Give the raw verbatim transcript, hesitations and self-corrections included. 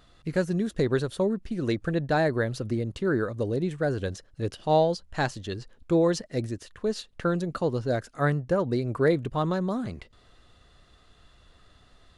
because the newspapers have so repeatedly printed diagrams of the interior of the lady's residence that its halls, passages, doors, exits, twists, turns, and cul-de-sacs are indelibly engraved upon my mind.